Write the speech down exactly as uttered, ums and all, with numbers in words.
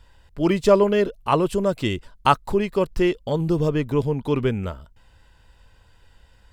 পরিচালনের আলোচনাকে আক্ষরিক অর্থে অন্ধভাবে গ্রহণ করবেন না।